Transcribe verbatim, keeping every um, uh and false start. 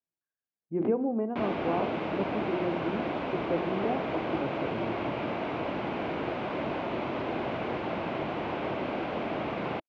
Hi havia un moment en el qual no podríem dir si seria o si no seria.